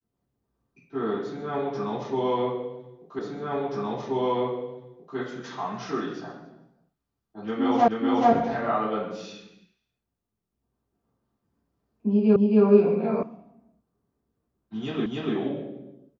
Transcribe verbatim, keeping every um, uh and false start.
对，新鲜我只能说，可新鲜我只能说，我可以去尝试一下，感觉没有，感觉没有什么太大的问题。泥流泥流有没有？泥流，泥流，